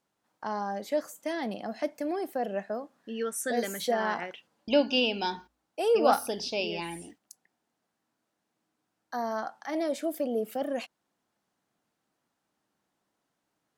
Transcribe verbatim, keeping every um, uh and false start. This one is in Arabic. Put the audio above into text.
آه شخص تاني، أو حتى مو يفرحه، يوصل له مشاعر، له قيمة، أيوة. يوصل شيء يعني. آه أنا أشوف اللي يفرح